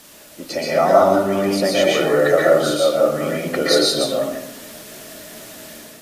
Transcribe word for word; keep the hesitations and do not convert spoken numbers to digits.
The Tangalan Marine Sanctuary covers of marine ecosystem.